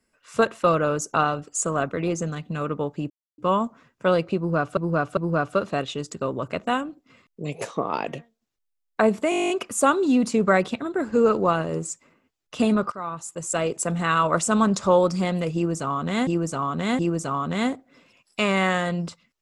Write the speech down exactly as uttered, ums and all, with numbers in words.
foot photos of celebrities and like notable people for like people who have foot, who have foot, who have foot fetishes to go look at them. Oh my God. I think some YouTuber, I can't remember who it was, came across the site somehow, or someone told him that he was on it. He was on it. He was on it. And